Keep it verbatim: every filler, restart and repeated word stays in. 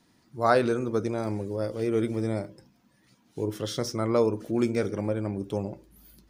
வாயிலிருந்து பார்த்திங்கன்னா நமக்கு வ வயிறு வரைக்கும் பார்த்திங்கன்னா ஒரு ஃப்ரெஷ்னஸ் நல்லா ஒரு கூலிங்காக இருக்கிற மாதிரி நமக்கு தோணும்.